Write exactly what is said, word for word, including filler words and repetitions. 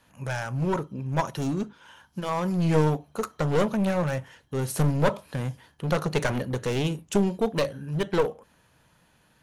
và mua được mọi thứ nó nhiều các tầng lớp khác nhau này, rồi sầm uất này, chúng ta có thể cảm nhận được cái Trung Quốc đệ nhất lộ